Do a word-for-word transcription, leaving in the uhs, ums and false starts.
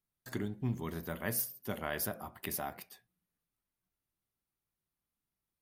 Gründen wurde der Rest der Reise abgesagt.